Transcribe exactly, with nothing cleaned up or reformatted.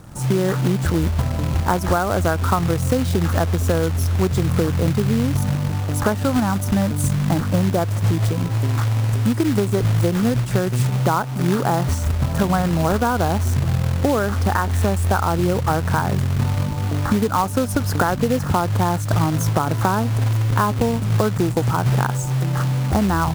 here each week, as well as our Conversations episodes, which include interviews, special announcements, and in-depth teaching. You can visit vineyard church dot U S to learn more about us or to access the audio archive. You can also subscribe to this podcast on Spotify, Apple, or Google Podcasts. And now,